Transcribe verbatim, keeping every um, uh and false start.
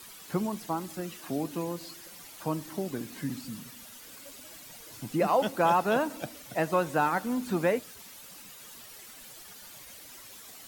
fünfundzwanzig Fotos von Vogelfüßen. Die Aufgabe, er soll sagen, zu welchem